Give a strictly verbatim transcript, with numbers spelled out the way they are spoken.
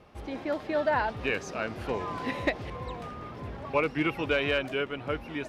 Do you feel filled up? Yes, I'm full. What a beautiful day here in Durban. Hopefully a